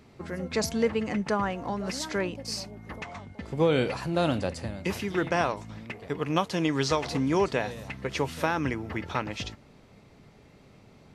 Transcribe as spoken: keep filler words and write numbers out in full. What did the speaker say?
just living and dying on the streets. 그걸 한다는 자체는 If you rebel, it will not only result in your death, but your family will be punished.